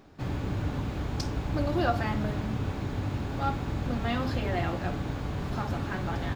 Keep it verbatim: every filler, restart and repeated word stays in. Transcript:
มึงก็คุยกับแฟนมึงว่ามึงไม่โอเคแล้วกับความสัมพันธ์ตอนเนี้ย